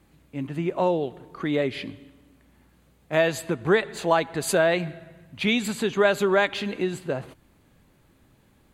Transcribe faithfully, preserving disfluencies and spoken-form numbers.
into the old creation. As the Brits like to say, Jesus' resurrection is the